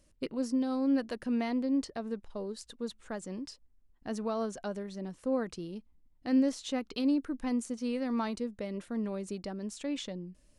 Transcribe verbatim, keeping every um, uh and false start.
It was known that the commandant of the post was present, as well as others in authority, and this checked any propensity there might have been for noisy demonstration.